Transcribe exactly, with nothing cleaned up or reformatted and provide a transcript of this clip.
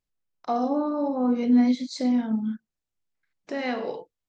哦，原来是这样啊。对，我。